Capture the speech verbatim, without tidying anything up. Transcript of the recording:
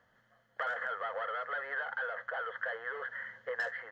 para salvaguardar la vida a los, a los caídos en accidentes.